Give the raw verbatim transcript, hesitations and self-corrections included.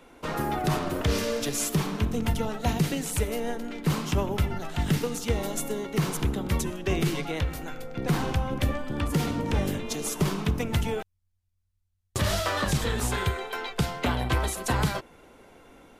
Just think your life is in control. Those yesterdays become today again. Just when you think you're